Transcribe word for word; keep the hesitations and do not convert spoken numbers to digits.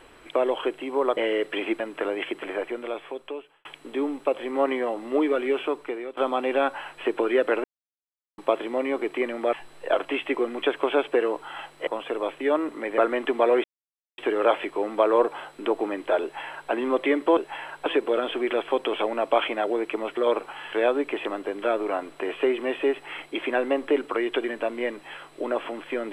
El objetivo, la, eh, principalmente la digitalización de las fotos de un patrimonio muy valioso que de otra manera se podría perder. Un patrimonio que tiene un valor artístico en muchas cosas, pero en conservación, mediante un valor historiográfico, un valor documental. Al mismo tiempo, se podrán subir las fotos a una página web que hemos creado y que se mantendrá durante seis meses. Y finalmente, el proyecto tiene también una función